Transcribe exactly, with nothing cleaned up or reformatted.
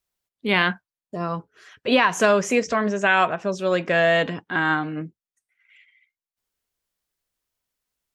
Yeah. So, but yeah, so Sea of Storms is out. That feels really good. Um,